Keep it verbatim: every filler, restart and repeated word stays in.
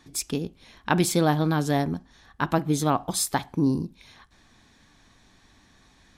aby si lehl na zem a pak vyzval ostatní.